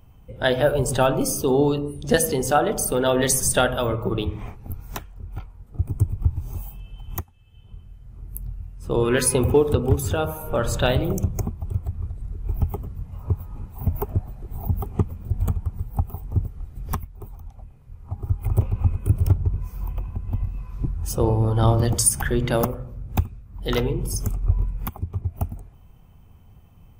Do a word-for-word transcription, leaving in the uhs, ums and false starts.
I have installed this, so just install it. So now let's start our coding. So let's import the Bootstrap for styling. So now let's create our elements.